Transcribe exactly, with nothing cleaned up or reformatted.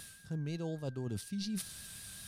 gemiddel waardoor de visie